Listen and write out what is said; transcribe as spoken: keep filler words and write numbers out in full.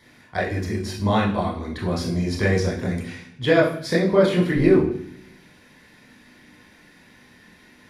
I, it's, it's mind-boggling to us in these days, I think. Jeff, same question for you.